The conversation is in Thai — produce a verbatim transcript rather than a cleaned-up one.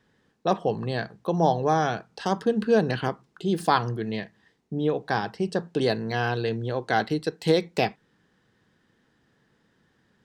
แล้วผมเนี่ยก็มองว่าถ้าเพื่อนๆนะครับที่ฟังอยู่เนี่ยมีโอกาสที่จะเปลี่ยนงานหรือมีโอกาสที่จะ take gap